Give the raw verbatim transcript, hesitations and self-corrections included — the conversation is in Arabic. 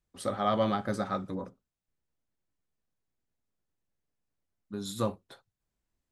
بصراحة ألعبها مع كذا حد برضه. بالظبط.